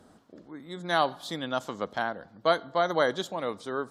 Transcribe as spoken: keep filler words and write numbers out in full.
you've now seen enough of a pattern. But by the way, I just want to observe